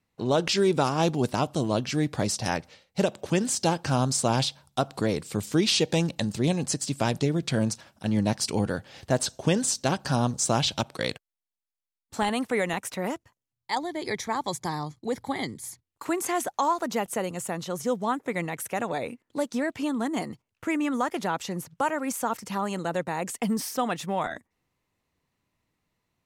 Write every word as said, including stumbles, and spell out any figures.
Luxury vibe without the luxury price tag. Hit up quince.com slash upgrade for free shipping and three sixty-five day returns on your next order. That's quince.com slash upgrade. Planning for your next trip? Elevate your travel style with Quince. Quince has all the jet-setting essentials you'll want for your next getaway, like European linen, premium luggage options, buttery soft Italian leather bags, and so much more.